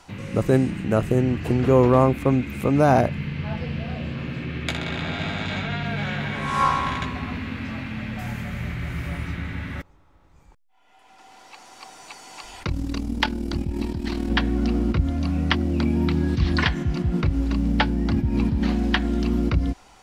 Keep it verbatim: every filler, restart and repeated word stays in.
Nothing, nothing can go wrong from, from that.